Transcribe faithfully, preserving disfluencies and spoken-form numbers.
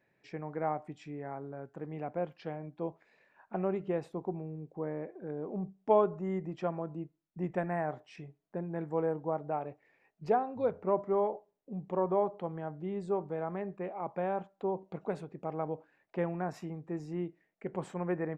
scenografici al tremila per cento, hanno richiesto comunque eh, un po' di, diciamo, di, di tenerci nel, nel voler guardare. Django è proprio un prodotto, a mio avviso, veramente aperto, per questo ti parlavo che è una sintesi che possono vedere